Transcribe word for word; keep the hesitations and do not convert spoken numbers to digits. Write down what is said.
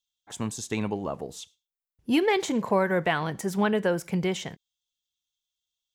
maximum sustainable levels. You mentioned corridor balance as one of those conditions.